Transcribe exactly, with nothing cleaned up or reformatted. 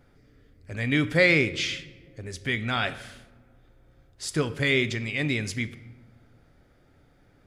And they knew Page and his big knife. Still Page and the Indians be